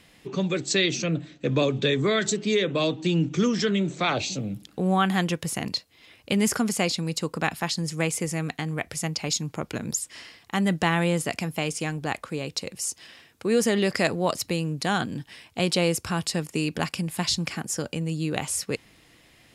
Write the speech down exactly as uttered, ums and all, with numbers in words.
Conversation about diversity, about inclusion in fashion. one hundred percent. In this conversation, we talk about fashion's racism and representation problems and the barriers that can face young black creatives. But we also look at what's being done. A J is part of the Black in Fashion Council in the U S, which